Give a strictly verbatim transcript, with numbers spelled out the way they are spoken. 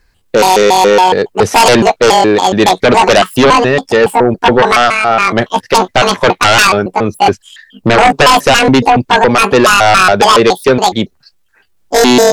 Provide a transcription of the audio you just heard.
Eh, es el, el, el director de operaciones, que es un poco más, que está mejor pagado, entonces me gusta ese ámbito un poco más de la, de la dirección de equipos. Y